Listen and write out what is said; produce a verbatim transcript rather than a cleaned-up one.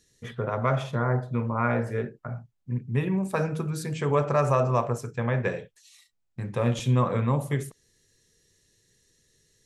esperar baixar e tudo mais. E, ah, mesmo fazendo tudo isso, a gente chegou atrasado lá, para você ter uma ideia. Então, a gente não, eu não fui